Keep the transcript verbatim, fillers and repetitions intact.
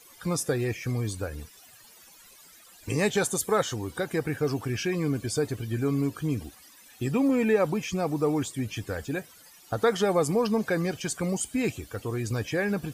к настоящему изданию. Меня часто спрашивают, как я прихожу к решению написать определенную книгу, и думаю ли обычно об удовольствии читателя, а также о возможном коммерческом успехе, который изначально предполагается